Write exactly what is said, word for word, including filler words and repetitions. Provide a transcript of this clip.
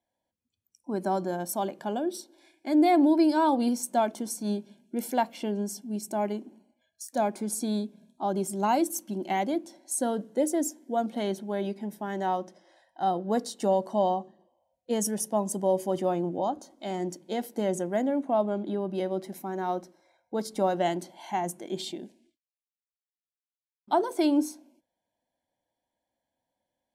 with all the solid colors. And then moving on, we start to see reflections. We started start to see all these lights being added. So this is one place where you can find out uh, which draw call is responsible for drawing what. And if there's a rendering problem, you will be able to find out which draw event has the issue. Other things